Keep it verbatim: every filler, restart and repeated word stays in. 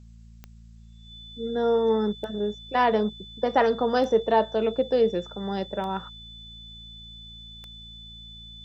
No, entonces, claro, empezaron como ese trato, lo que tú dices, como de trabajo.